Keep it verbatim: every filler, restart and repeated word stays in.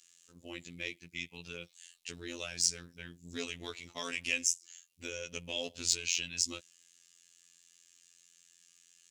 point to make to people to to realize they're they're really working hard against the the ball position as much.